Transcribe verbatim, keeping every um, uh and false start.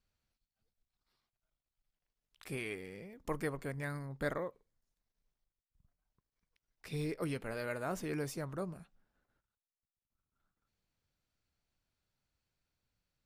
¿Qué? ¿Por qué? Porque venían un perro. ¿Qué? Oye, pero de verdad, si yo lo decía en broma.